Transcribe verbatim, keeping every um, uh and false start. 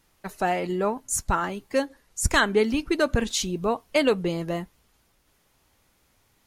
Raffaello, Spike, scambia il liquido per cibo e lo beve.